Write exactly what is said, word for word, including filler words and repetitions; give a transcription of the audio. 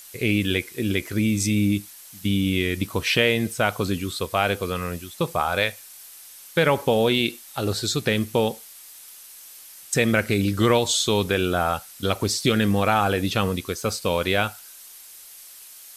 e le, le crisi di, di coscienza, cosa è giusto fare, cosa non è giusto fare, però poi allo stesso tempo sembra che il grosso della, della questione morale, diciamo, di questa storia